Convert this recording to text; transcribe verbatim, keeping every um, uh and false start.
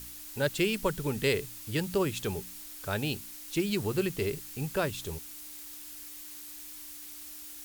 నా చెయ్యి పట్టుకుంటే ఎంతో ఇష్టము, కానీ చెయ్యి వదులితే ఇంకా ఇష్టము.